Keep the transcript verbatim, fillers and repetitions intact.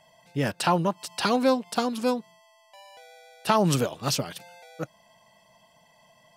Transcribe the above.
Yeah, town, not Townville? Townsville? Townsville, that's right.